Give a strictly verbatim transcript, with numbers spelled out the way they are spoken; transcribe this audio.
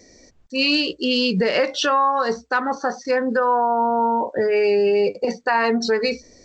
Sí, y de hecho estamos haciendo eh, esta entrevista